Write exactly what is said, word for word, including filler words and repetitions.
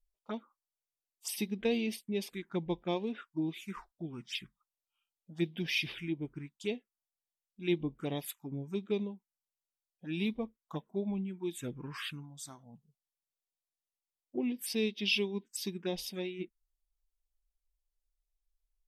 всегда есть несколько боковых глухих улочек, ведущих либо к реке, либо к городскому выгону, либо к какому-нибудь заброшенному заводу. Улицы эти живут всегда своей